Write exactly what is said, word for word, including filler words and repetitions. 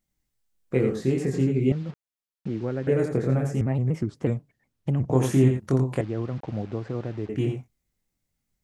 pero sí se sigue viendo. Igual allá las personas, imagínese usted en un concierto que allá duran como doce horas de pie.